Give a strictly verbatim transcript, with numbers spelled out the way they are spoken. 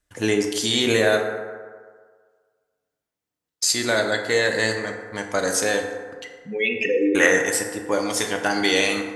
Lilquílea, sí, la verdad que eh, me, me parece muy increíble ese tipo de música también.